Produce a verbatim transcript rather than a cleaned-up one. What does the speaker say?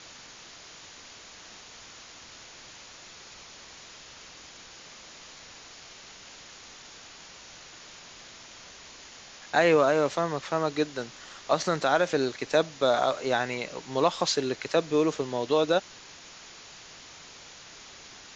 ايوه ايوه، فاهمك فاهمك جدا. اصلا انت عارف الكتاب، آه، يعني ملخص اللي الكتاب بيقوله في الموضوع ده.